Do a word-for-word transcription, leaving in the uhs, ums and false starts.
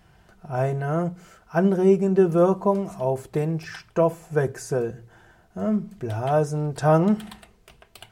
eine anregende Wirkung auf den Stoffwechsel. Blasentang